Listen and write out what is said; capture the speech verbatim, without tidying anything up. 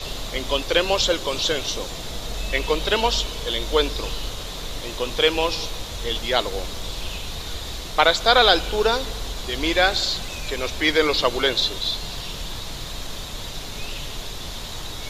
encontremos el consenso, encontremos el encuentro, encontremos el diálogo, para estar a la altura de miras que nos piden los abulenses.